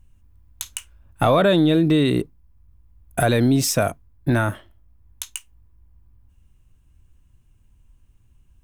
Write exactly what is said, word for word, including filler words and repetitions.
A waran nyalde alamisa na.